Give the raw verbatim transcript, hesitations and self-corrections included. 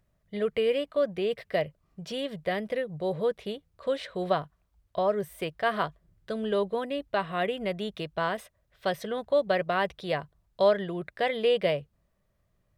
लुटेरे को देखकर, जीवदंत्र बोहोत ही खुश हुवा, और उससे कहा, तुम लोगों ने पहाड़ी नदी के पास, फसलों को बर्बाद किया, और लूटकर ले गए।